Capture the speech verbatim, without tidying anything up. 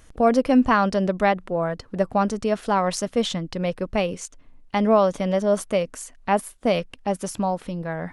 Pour the compound on the breadboard with a quantity of flour sufficient to make a paste, and roll it in little sticks as thick as the small finger.